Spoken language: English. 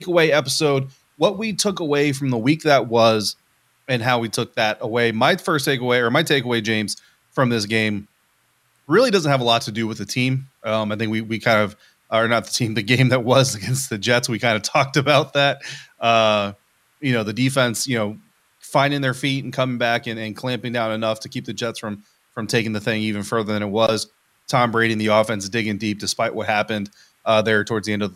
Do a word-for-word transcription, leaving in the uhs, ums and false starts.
takeaway episode, what we took away from the week that was and how we took that away. My first takeaway, or my takeaway, James, from this game really doesn't have a lot to do with the team. Um, I think we we kind of, or not the team, the game that was against the Jets, we kind of talked about that. Uh, you know, the defense, you know, finding their feet and coming back and, and clamping down enough to keep the Jets from from taking the thing even further than it was. Tom Brady and the offense digging deep despite what happened uh, there towards the end of